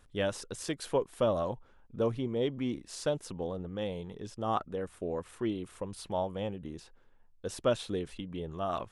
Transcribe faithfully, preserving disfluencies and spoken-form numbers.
Yes, a six-foot fellow, though he may be sensible in the main, is not, therefore, free from small vanities, especially if he be in love.